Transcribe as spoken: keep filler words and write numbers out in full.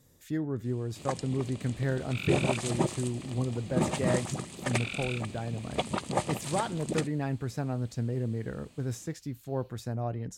Few reviewers felt the movie compared unfavorably to one of the best gags in Napoleon Dynamite. It's rotten at thirty-nine percent on the Tomato Meter with a sixty-four percent audience